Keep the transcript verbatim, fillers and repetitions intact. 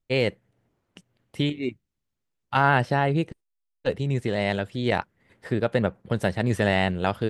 เอศที่อ่าใช่พี่เกิดที่นิวซีแลนด์แล้วพี่อ่ะคือก็เป็นแบบคนสัญชาตินิวซีแลนด์แล้วคือ